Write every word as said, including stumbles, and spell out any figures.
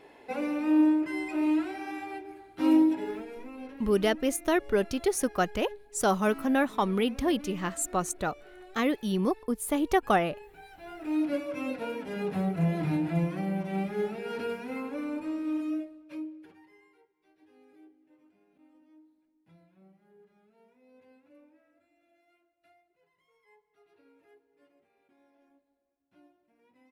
বুদাপেষ্টৰ প্ৰতিটো চুকতে চহৰখনৰ সমৃদ্ধ ইতিহাস স্পষ্ট আৰু ই মোক উৎসাহিত কৰে।